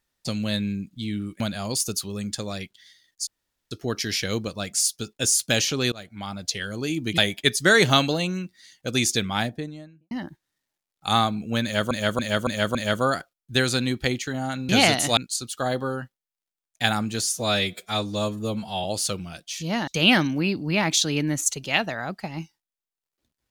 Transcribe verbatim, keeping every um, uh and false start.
when you someone else that's willing to like support your show, but like sp- especially like monetarily, because like it's very humbling, at least in my opinion. Yeah. Um, whenever, ever, ever, ever, ever there's a new Patreon, because yeah. it's like subscriber, and I'm just like, I love them all so much. Yeah. Damn, we we actually in this together. Okay.